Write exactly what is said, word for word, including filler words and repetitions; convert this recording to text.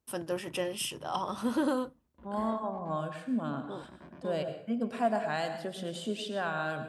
分都是真实的啊。哦，是吗？嗯，嗯。对，那个拍的还就是叙事啊